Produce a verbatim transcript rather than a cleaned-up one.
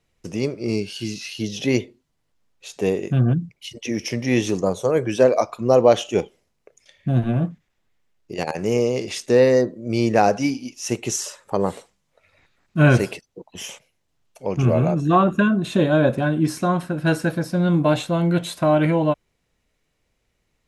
diyeyim e, hic- hicri işte Hı hı. ikinci, üçüncü yüzyıldan sonra güzel akımlar başlıyor. Hı hı. Yani işte miladi sekiz falan. Evet. sekiz dokuz o Hı hı. civarlarda. Zaten şey evet yani İslam fe- felsefesinin başlangıç tarihi olarak